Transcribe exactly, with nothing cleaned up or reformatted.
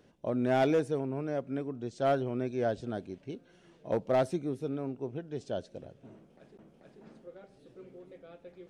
और न्यायालय से उन्होंने अपने को डिस्चार्ज होने की याचना की थी और प्रोसिक्यूशन ने उनको फिर डिस्चार्ज करा दिया। अच्छा, अच्छा, जिस प्रकार से सुप्रीम कोर्ट ने कहा था कि